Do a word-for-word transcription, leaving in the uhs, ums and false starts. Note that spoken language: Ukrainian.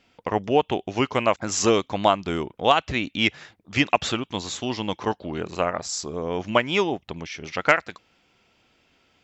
роботу виконав з командою Латвії, і він абсолютно заслужено крокує зараз в Манілу, тому що з Джакарти